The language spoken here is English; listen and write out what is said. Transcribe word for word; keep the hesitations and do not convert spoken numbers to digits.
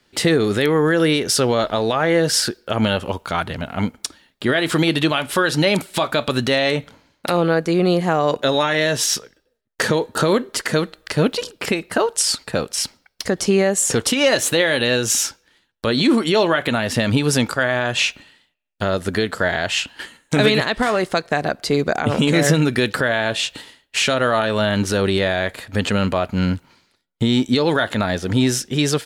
Too, they were really so. Uh, Elias, I'm gonna. Oh god damn it! I'm. Get ready for me to do my first name fuck up of the day. Oh no! Do you need help? Elias, Coat, Coat, Coat, Coaty, Coates, Coates, Cotias, Cotias. There it is. But you, you'll recognize him. He was in Crash, uh, the Good Crash. I mean, I probably fucked that up too, but I don't he care. He was in the Good Crash, Shutter Island, Zodiac, Benjamin Button. He, you'll recognize him. He's he's a